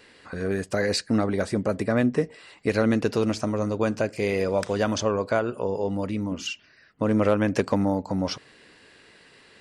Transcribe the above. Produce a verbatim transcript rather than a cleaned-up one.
Esta es una obligación prácticamente y realmente todos nos estamos dando cuenta que o apoyamos a lo local o, o morimos, morimos realmente como, como